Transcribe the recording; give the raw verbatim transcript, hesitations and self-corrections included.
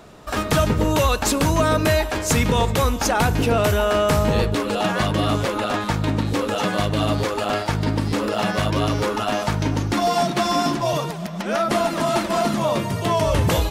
जपुओ छुआ में शिव पंचाक्षर हे भोला बाबा भोला भोला बाबा भोला भोला बाबा भोला।